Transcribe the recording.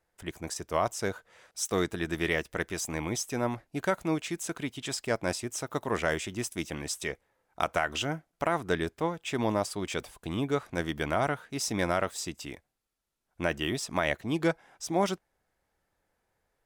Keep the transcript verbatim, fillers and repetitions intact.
В конфликтных ситуациях стоит ли доверять прописным истинам и как научиться критически относиться к окружающей действительности, а также, правда ли то, чему нас учат в книгах, на вебинарах и семинарах в сети. Надеюсь, моя книга сможет